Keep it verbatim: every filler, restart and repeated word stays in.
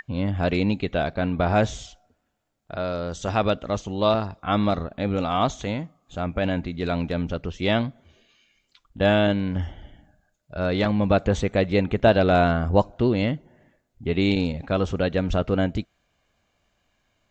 Ya, hari ini kita akan bahas uh, sahabat Rasulullah Amr ibn al-As ya, sampai nanti jelang jam satu siang. Dan uh, yang membatasi kajian kita adalah waktu ya. Jadi kalau sudah jam satu nanti